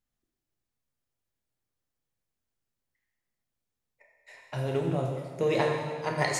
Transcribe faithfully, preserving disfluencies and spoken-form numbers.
Ờ, đúng rồi, tôi ăn ăn hải